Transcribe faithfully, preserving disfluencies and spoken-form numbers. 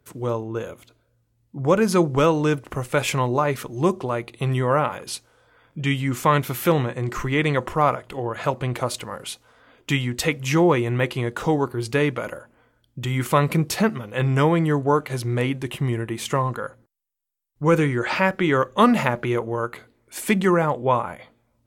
well-lived. What does a well-lived professional life look like in your eyes? Do you find fulfillment in creating a product or helping customers? Do you take joy in making a coworker's day better? Do you find contentment in knowing your work has made the community stronger? Whether you're happy or unhappy at work, figure out why.